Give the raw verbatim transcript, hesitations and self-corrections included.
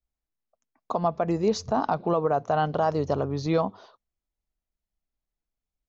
Com a periodista ha col·laborat tant en ràdio i televisió